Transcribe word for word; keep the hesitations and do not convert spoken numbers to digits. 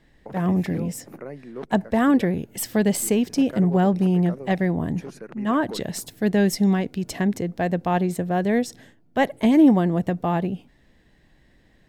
Boundaries. A boundary is for the safety and well-being of everyone, not just for those who might be tempted by the bodies of others, but anyone with a body.